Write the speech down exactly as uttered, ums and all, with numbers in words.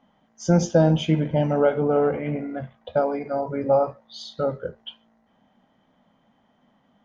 Since then she became a regular in telenovela circuit.